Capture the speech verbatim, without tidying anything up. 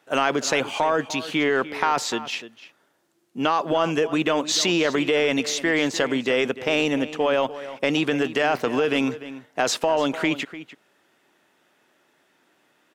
and I would say hard to hear passage, not one that we don't see every day and experience every day, the pain and the toil and even the death of living as fallen creatures.